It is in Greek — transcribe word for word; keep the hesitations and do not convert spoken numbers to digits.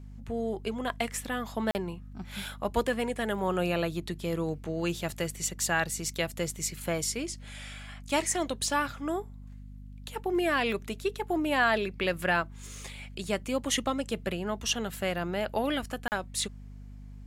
που ήμουνα έξτρα αγχωμένη. Mm-hmm. Οπότε δεν ήταν μόνο η αλλαγή του καιρού που είχε αυτές τις εξάρσεις και αυτές τις υφέσεις, και άρχισα να το ψάχνω και από μια άλλη οπτική και από μια άλλη πλευρά. Γιατί όπως είπαμε και πριν, όπως αναφέραμε, όλα αυτά τα ψυχολογικά